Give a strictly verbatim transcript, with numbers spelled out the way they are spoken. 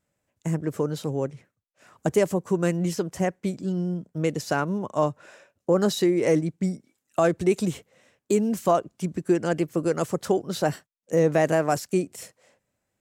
at han blev fundet så hurtigt. Og derfor kunne man ligesom tage bilen med det samme og undersøge alibi øjeblikkeligt, inden folk de begynder, det begynder at fortone sig, hvad der var sket.